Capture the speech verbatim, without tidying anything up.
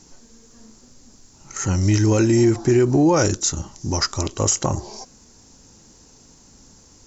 Шамиль Валиев переобувается. Башкортостан.